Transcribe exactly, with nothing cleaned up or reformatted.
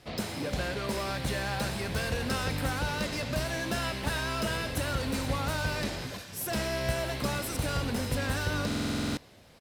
You better watch out, you better not cry, you better not pout, I'm telling you why. Santa Claus is coming to town.